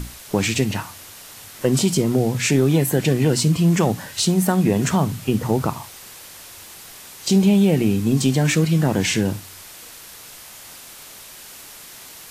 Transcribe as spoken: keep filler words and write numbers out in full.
我是镇长。本期节目是由夜色镇热心听众新桑原创并投稿。今天夜里您即将收听到的是